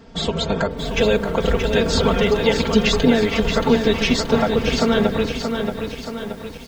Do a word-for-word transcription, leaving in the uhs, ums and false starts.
Собственно, как человек, который пытается смотреть диалектически на вещи, какой-то чисто такой персонально